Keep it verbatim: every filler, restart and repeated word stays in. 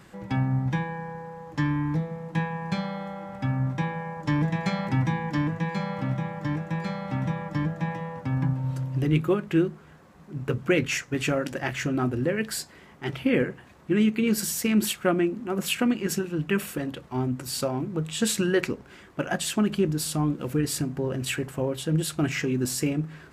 And then you go to the bridge, which are the actual now the lyrics, and here you know you can use the same strumming. Now the strumming is a little different on the song, but just a little, but I just want to keep this song a very simple and straightforward, so I'm just going to show you the same.